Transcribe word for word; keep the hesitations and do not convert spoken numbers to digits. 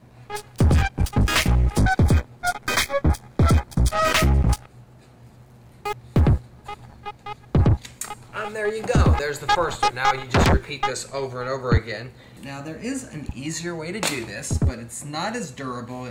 And there you go. There's the first one. Now you just repeat this over and over again. Now there is an easier way to do this, but it's not as durable.